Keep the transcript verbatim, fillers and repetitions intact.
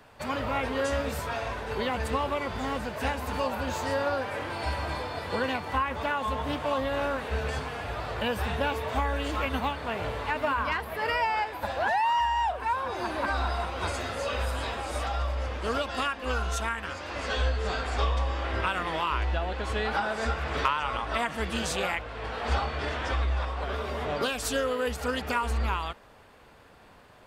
twenty-five years. We got twelve hundred pounds of testicles this year. We're gonna have five thousand people here. And it's the best party in Huntley ever. Yes, it is. They're real popular in China. I don't know why. Delicacies, maybe? I don't know. Aphrodisiac. Last year we raised thirty thousand dollars.